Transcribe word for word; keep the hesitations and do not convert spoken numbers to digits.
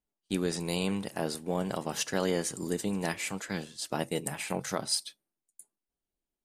He was named as one of Australia's living national treasures by the National Trust.